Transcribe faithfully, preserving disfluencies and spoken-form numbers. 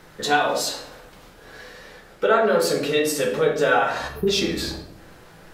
towels. But I've known some kids to put uh, tissues